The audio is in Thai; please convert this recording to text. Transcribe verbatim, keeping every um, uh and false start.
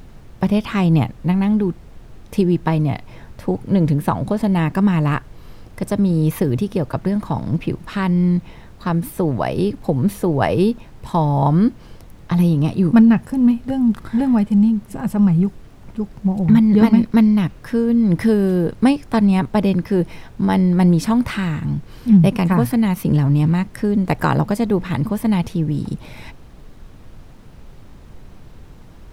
ประเทศไทยเนี่ยนั่งนั่งดูทีวีไปเนี่ยทุก หนึ่งถึงสอง โฆษณาก็มาละก็จะมีสื่อที่เกี่ยวกับเรื่องของผิวพรรณความสวยผมสวยผอมอะไรอย่างเงี้ยอยู่มันหนักขึ้นไหมเรื่องเรื่องไวท์เทนนิ่งสมัยยุคยุคโมโอมันมันมันหนักขึ้นคือไม่ตอนนี้ประเด็นคือมันมันมีช่องทางในการโฆษณาสิ่งเหล่านี้มากขึ้นแต่ก่อนเราก็จะดูผ่านโฆษณาทีวี